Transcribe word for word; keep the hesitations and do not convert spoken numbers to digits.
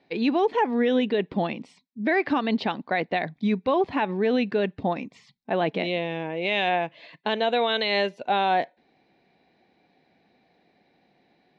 You both have really good points. Very common chunk right there. You both have really good points. I like it. Yeah, yeah. Another one is uh,